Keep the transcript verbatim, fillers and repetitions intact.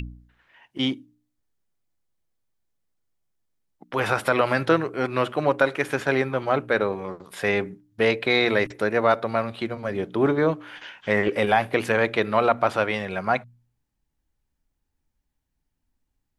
Y pues hasta el momento no no es como tal que esté saliendo mal, pero se ve que la historia va a tomar un giro medio turbio. El, el ángel se ve que no la pasa bien en la máquina.